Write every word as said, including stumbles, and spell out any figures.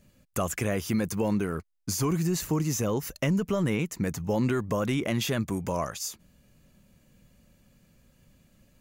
Dat krijg je met Wonder. Zorg dus voor jezelf en de planeet met Wonder Body en Shampoo Bars.